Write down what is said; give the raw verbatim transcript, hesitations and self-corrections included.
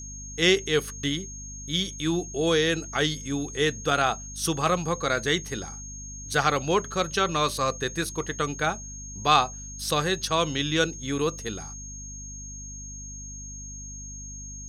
A F D E U O N I U A ଦ୍ୱାରା ଶୁଭାରମ୍ଭ କରାଯାଇଥିଲା, ଯାହାର ମୋଟ ଖର୍ଚ୍ଚ ନଅ ଶହ ତେତିଶ କୋଟି ଟଙ୍କା ବା ଶହେ ଛଅ ମିଲିୟନ ୟୁରୋ ଥିଲା।